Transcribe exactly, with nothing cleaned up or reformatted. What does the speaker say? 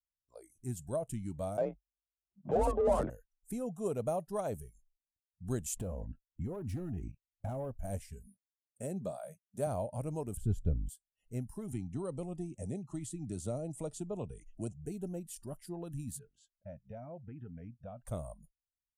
is brought to you by BorgWarner. Feel good about driving. Bridgestone, your journey, our passion. And by Dow Automotive Systems, improving durability and increasing design flexibility with Betamate structural adhesives at dow betamate dot com.